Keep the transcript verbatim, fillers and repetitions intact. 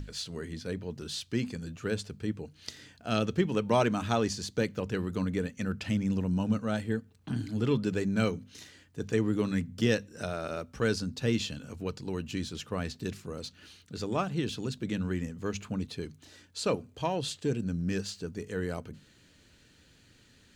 where he's able to speak and address the people. Uh, the people that brought him, I highly suspect, thought they were going to get an entertaining little moment right here. Little did they know that they were going to get a presentation of what the Lord Jesus Christ did for us. There's a lot here, so let's begin reading it. Verse twenty-two. So Paul stood in the midst of the Areopagus.